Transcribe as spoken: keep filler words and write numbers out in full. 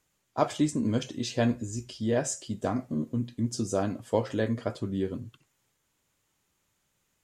Abschließend möchte ich Herrn Siekierski danken und ihm zu seinen Vorschlägen gratulieren.